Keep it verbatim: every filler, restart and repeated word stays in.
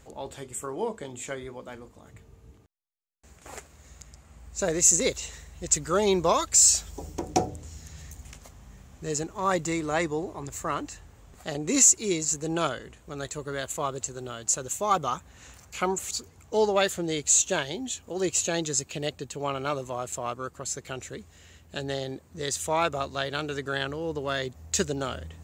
I'll take you for a walk and show you what they look like. So this is it. It's a green box. There's an I D label on the front, and this is the node when they talk about fibre to the node. So the fibre comes all the way from the exchange. All the exchanges are connected to one another via fibre across the country, and then there's fibre laid under the ground all the way to the node.